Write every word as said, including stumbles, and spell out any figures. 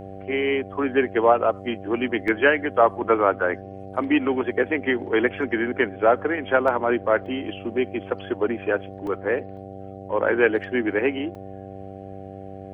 कि थोड़ी देर के बाद आपकी झोली में गिर जाएंगे तो आपको नजर आ जाएगी। हम भी इन लोगों से कहते हैं कि इलेक्शन के दिन का इंतजार करें। इंशाल्लाह हमारी पार्टी इस सूबे की सबसे बड़ी सियासी कुव्वत है और आइंदा इलेक्शन में भी रहेगी।